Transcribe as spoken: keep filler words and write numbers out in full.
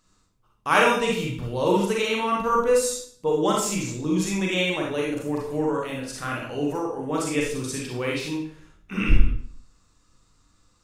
I don't think he blows the game on purpose, but once he's losing the game, like late in the fourth quarter, and it's kind of over, or once he gets to a situation